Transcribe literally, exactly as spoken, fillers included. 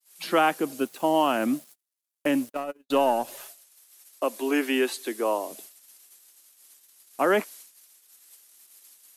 track of the time and doze off, oblivious to God. I reckon